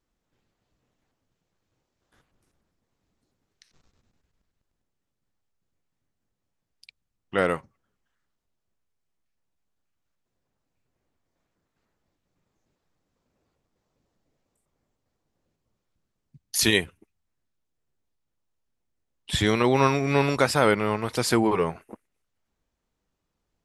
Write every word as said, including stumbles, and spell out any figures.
Claro. Sí, sí, uno, uno, uno nunca sabe, no, no está seguro.